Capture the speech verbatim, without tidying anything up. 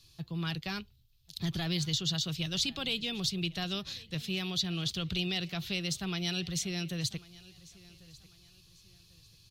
la comarca a través de sus asociados. Y por ello hemos invitado, decíamos, a nuestro primer café de esta mañana el presidente de este